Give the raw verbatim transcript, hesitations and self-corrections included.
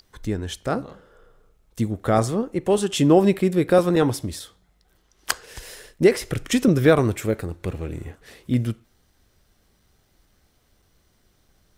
по тия неща, да. Ти го казва и после чиновника идва и казва няма смисъл. Нека си предпочитам да вярвам на човека на първа линия. И до